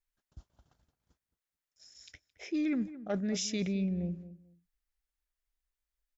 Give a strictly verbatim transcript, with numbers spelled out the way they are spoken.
фильм односерийный